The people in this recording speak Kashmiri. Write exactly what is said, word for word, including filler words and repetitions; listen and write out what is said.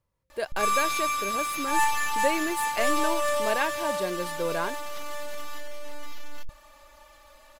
تہٕ ارداہ شیتھ ترٛہَس منٛز دوٚیمِس اینگلو مراٹھا جنگس دوران